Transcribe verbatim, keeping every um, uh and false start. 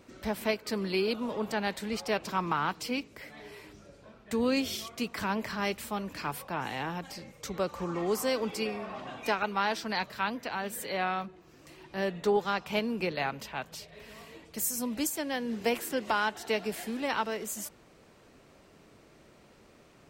perfektem Leben und dann natürlich der Dramatik durch die Krankheit von Kafka. Er hat Tuberkulose und die, daran war er schon erkrankt, als er äh, Dora kennengelernt hat. Das ist so ein bisschen ein Wechselbad der Gefühle, aber es ist